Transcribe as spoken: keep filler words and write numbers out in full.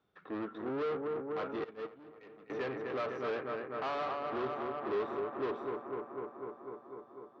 Kultur hat die Energieeffizienzklasse A plus plus plus.